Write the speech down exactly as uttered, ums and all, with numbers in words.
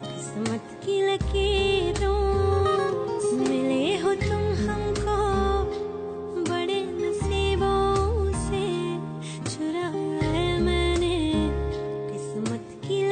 किस्मत की लकीरों मिले हो तुम हमको, बड़े नसीबों से चुराया है मैंने किस्मत की